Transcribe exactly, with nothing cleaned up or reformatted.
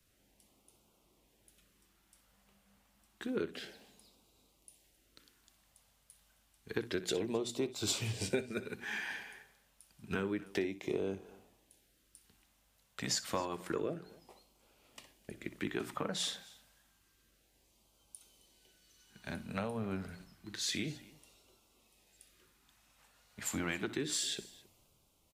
Good. Yeah, that's almost it. Now we take a disc for our flower, make it bigger of course, and now we will see if we render this